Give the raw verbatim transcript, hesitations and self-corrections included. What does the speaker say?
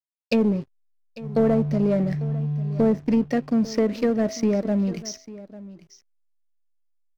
L. Hora italiana. Fue escrita con Sergio García Ramírez.